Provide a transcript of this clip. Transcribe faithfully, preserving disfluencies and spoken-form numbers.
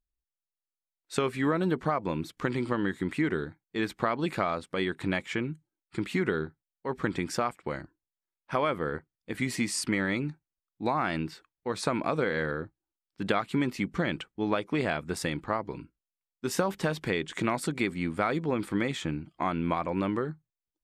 So if you run into problems printing from your computer, it is probably caused by your connection, computer, or printing software. However, if you see smearing, lines, or some other error, the documents you print will likely have the same problem. The self-test page can also give you valuable information on model number,